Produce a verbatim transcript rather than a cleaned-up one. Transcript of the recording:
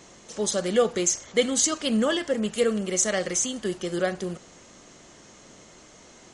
La esposa de López denunció que no le permitieron ingresar al recinto y que durante un